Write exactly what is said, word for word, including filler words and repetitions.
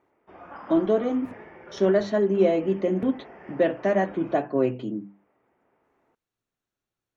Ondoren, solasaldia egiten dut bertaratutakoekin.